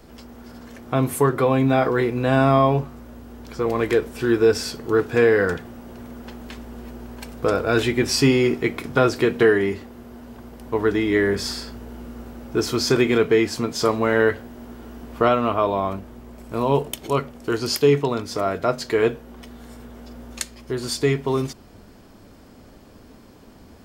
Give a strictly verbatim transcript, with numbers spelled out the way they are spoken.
I'm foregoing that right now because I want to get through this repair. But as you can see, it does get dirty over the years. This was sitting in a basement somewhere for I don't know how long. And oh, look, there's a staple inside. That's good. There's a staple inside.